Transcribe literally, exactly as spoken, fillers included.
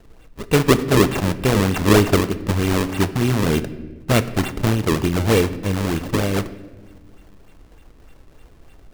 根据which demonstrated detail to humanoid, that which titled in head and required